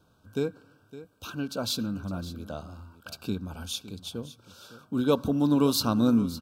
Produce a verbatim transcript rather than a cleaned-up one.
때 판을 짜시는 하나님이다. 그렇게 말할 수 있겠죠. 우리가 본문으로 삼은